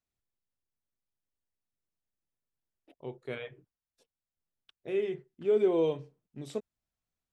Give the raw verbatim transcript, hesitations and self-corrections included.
Ok. Ehi, io devo... Non so